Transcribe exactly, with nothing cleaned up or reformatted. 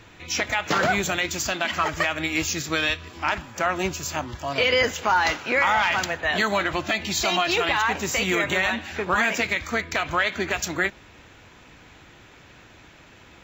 Check out the reviews on H S N dot com if you have any issues with it. I, Darlene's just having fun. It is fun. You're having right. fun with it. You're wonderful. Thank you so Thank much, you honey. It's good to Thank see you, you again. We're going to take a quick uh, break. We've got some great...